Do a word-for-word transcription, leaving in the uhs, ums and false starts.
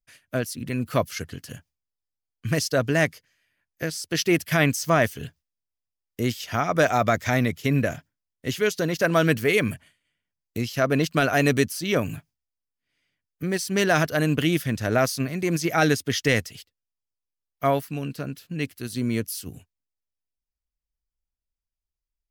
als sie den Kopf schüttelte. »Mister Black, es besteht kein Zweifel.« »Ich habe aber keine Kinder. Ich wüsste nicht einmal mit wem. Ich habe nicht mal eine Beziehung.« Miss Miller hat einen Brief hinterlassen, in dem sie alles bestätigt. Aufmunternd nickte sie mir zu.